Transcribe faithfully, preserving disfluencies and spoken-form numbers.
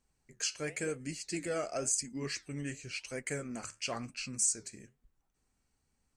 Strecke wichtiger als die ursprüngliche Strecke nach Junction City.